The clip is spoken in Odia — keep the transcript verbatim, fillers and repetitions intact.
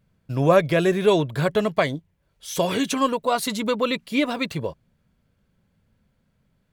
ନୂଆ ଗ୍ୟାଲେରୀର ଉଦ୍‌ଘାଟନ ପାଇଁ ଶହେ ଜଣ ଲୋକ ଆସିଯିବେ ବୋଲି କିଏ ଭାବିଥିବ?